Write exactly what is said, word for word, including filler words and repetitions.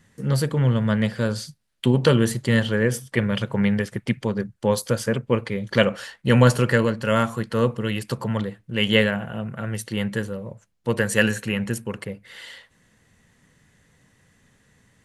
No sé cómo lo manejas tú, tal vez si tienes redes que me recomiendes qué tipo de post hacer, porque claro, yo muestro que hago el trabajo y todo, pero ¿y esto cómo le, le llega a, a mis clientes o potenciales clientes? Porque